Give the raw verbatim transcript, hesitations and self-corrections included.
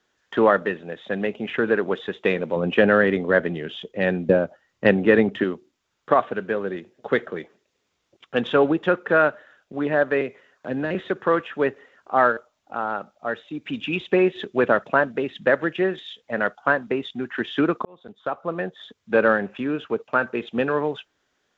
to our business and making sure that it was sustainable and generating revenues and uh, and getting to profitability quickly. And so we took uh, we have a, a nice approach with our uh, our C P G space, with our plant-based beverages and our plant-based nutraceuticals and supplements that are infused with plant-based minerals,